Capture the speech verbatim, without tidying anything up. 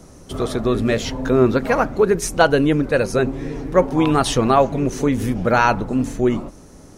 Os torcedores mexicanos, aquela coisa de cidadania muito interessante. O próprio hino nacional, como foi vibrado, como foi